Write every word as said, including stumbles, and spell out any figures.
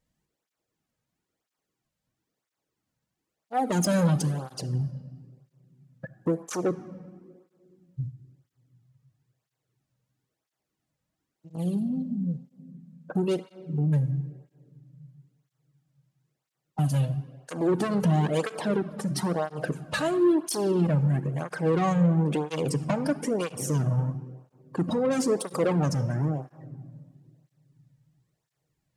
어, 맞아요, 맞아요, 맞아요. 그, 그거, 음, 그게, 음, 맞아요. 그 모든 다 에그타르트처럼 그 파인지라고 해야 되나? 그런 류의 이제 빵 같은 게 있어요. 그 펑리스도 좀 그런 거잖아요.